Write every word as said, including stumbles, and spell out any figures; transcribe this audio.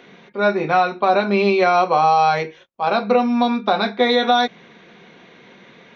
பிரதினால் பரமேயாவாய். பரபிரம்மம் தனக்கையதாய்